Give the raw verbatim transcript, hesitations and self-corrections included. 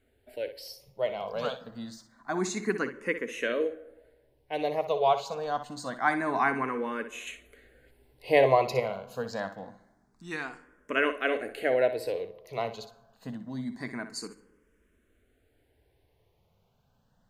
Netflix right now, right? right. If you just, I wish you could like pick a show and then have to watch some of the options. Like I know I want to watch Hannah Montana, for example. Yeah. But I don't I don't care what episode. Can I just could will you pick an episode?